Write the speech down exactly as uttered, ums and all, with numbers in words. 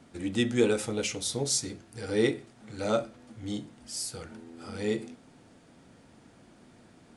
Du début à la fin de la chanson, c'est Ré, La, Mi, Sol. Ré,